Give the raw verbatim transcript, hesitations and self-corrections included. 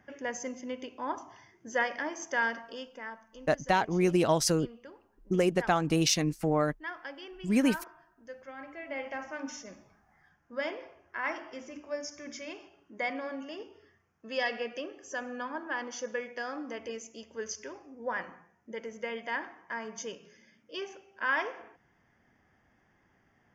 plus infinity of xi I star a cap into that, that really also laid the foundation for now again we really have the Kronecker delta function. When I is equals to j, then only we are getting some non-vanishable term that is equals to one, that is delta ij. If I